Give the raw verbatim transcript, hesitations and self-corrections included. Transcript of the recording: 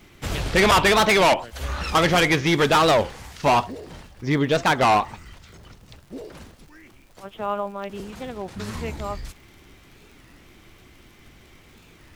Take him out, take him out, take him out. I'm gonna try to get Zebra down low. Fuck. Zebra just got got. Watch out, Almighty. He's gonna go for the pick off.